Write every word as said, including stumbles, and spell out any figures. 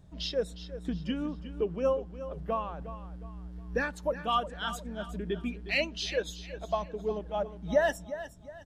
anxious to do the will of God. That's what God's asking us to do, to be anxious about the will of God. Yes, yes, yes.